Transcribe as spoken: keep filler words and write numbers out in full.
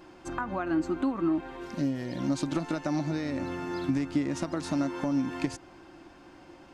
Aguardan su turno. Eh, nosotros tratamos de, de que esa persona con que